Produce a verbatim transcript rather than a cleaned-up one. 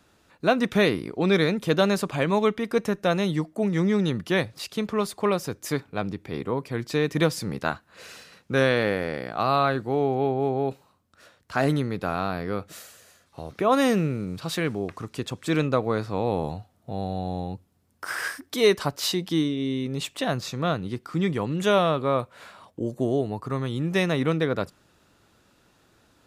람디페이, 오늘은 계단에서 발목을 삐끗했다는 육공육육님께 치킨 플러스 콜라 세트 람디페이로 결제해드렸습니다. 네, 아이고, 다행입니다. 이거, 어, 뼈는 사실 뭐 그렇게 접지른다고 해서, 어, 크게 다치기는 쉽지 않지만, 이게 근육 염자가 오고, 뭐 그러면 인대나 이런 데가 다,